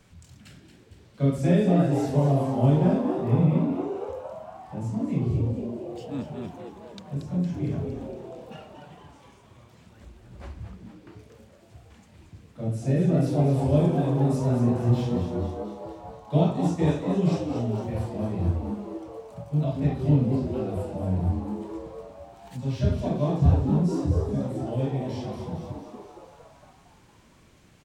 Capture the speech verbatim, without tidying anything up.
Gott selber ist voller Freude. Nee, das noch nicht. Das kommt später. Gott selber ist voller Freude und uns damit anstechen. Gott ist der Ursprung der Freude und auch der Grund aller Freude. Unser Schöpfer Gott hat uns für Freude geschaffen.